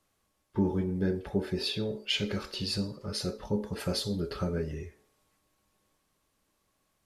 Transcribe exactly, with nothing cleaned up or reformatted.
Pour une même profession, chaque artisan a sa propre façon de travailler.